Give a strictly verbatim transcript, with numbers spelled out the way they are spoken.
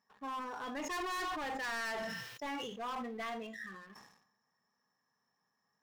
พอเอ่อไม่ทราบว่าพอจะแจ้งอีกรอบหนึ่งได้ไหมคะ